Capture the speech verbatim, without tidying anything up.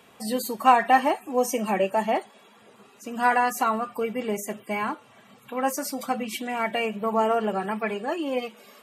जो सूखा आटा है वो सिंघाड़े का है। सिंघाड़ा सांवक कोई भी ले सकते हैं आप। थोड़ा सा सूखा बीच में आटा एक दो बार और लगाना पड़ेगा। ये